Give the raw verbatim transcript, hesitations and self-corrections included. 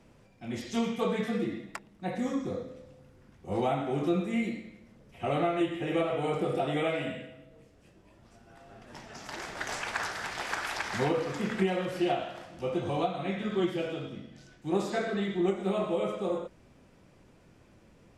निश्चय उत्तर देते ना कि उत्तर भगवान कहते खेलना नहीं खेलवार बयस चलीगला मोर प्रतिक्रिया रसिया मत भगवान अनेक दिन कही सारी पुरस्कार को नहीं पुलकित हमार बयस तो